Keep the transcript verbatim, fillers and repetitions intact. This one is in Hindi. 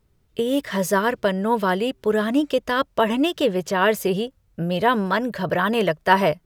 एक हजार पन्नों वाली पुरानी किताब पढ़ने के विचार से ही मेरा मन घबराने लगता है।